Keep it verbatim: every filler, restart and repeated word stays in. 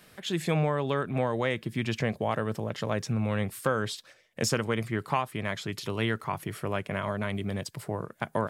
actually feel more alert and more awake if you just drink water with electrolytes in the morning first, instead of waiting for your coffee and actually to delay your coffee for like an hour, ninety minutes before or